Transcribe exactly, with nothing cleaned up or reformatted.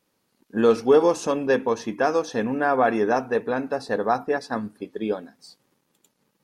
Los huevos son depositados en una variedad de plantas herbáceas anfitrionas.